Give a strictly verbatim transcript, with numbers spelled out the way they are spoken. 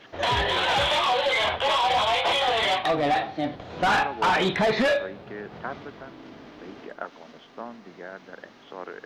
OK， 来，先三二一，开始。